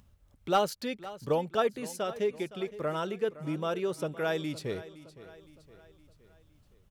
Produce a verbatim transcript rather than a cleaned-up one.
Plastic bronchitis સાથે કેટલીક પ્રણાલીગત બીમારીઓ સંકળાયેલી છે.